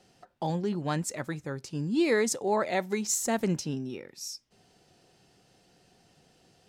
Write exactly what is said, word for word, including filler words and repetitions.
only once every thirteen years or every seventeen years.